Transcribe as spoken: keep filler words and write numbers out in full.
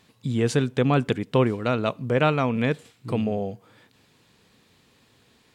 y es el tema del territorio, ¿verdad? La, ver a la U N E D como...